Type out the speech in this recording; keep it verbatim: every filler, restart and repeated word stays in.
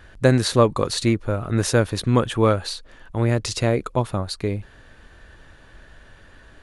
Then the slope got steeper and the surface much worse, and we had to take off our ski.